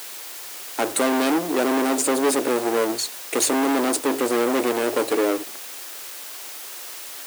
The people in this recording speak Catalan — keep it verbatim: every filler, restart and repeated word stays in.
Actualment hi ha nomenats dos vicepresidents, que són nomenats pel president de Guinea Equatorial.